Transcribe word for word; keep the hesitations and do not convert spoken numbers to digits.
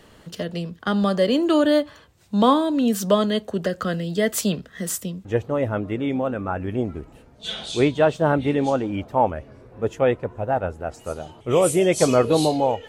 کردیم. اما در این دوره ما میزبان کودکان یتیم هستیم. جشن‌های همدلی مال معلولین بود و این جشن همدلی مال ایتامه، بچه‌هایی که پدر از دست دادن. راز اینه که مردم ما